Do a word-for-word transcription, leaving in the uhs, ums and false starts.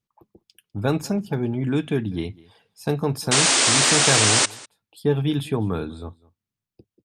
vingt-cinq avenue Letellier, cinquante-cinq, huit cent quarante, Thierville-sur-Meuse